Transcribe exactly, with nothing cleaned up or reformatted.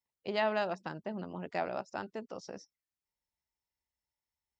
Ella habla bastante, es una mujer que habla bastante, entonces